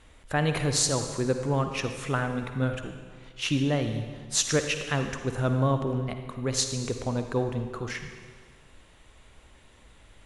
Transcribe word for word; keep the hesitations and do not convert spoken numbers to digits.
Fanning herself with a branch of flowering myrtle, she lay, stretched out with her marble neck resting upon a golden cushion.